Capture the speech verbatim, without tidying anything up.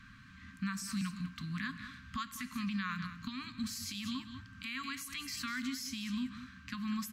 Na suinocultura, pode ser combinado com o silo e o extensor de silo, que eu vou mostrar